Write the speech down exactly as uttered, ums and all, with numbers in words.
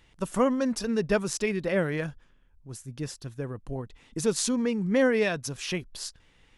The ferment in the devastated area, was the gist of their report, is assuming myriads of shapes.